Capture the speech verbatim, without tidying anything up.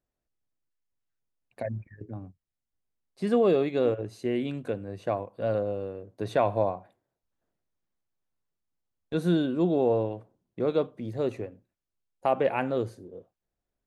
感觉上，其实我有一个谐音梗的笑呃的笑话，就是如果有一个比特犬，它被安乐死了，